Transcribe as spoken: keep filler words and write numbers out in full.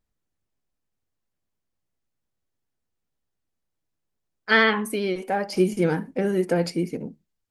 Ah, sí, estaba chidísima. Eso sí estaba chidísimo.